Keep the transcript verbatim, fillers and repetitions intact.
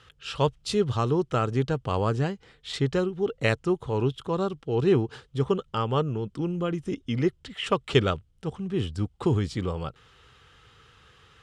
সবচেয়ে ভালো তার যেটা পাওয়া যায় সেটার উপর এত খরচ করার পরেও যখন আমার নতুন বাড়িতে ইলেকট্রিক শক খেলাম, তখন বেশ দুঃখ হয়েছিল আমার।